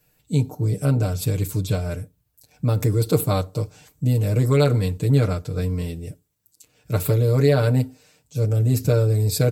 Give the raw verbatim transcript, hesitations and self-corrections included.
in cui andarsi a rifugiare. Ma anche questo fatto viene regolarmente ignorato dai media. Raffaele Oriani, giornalista dell'Inserto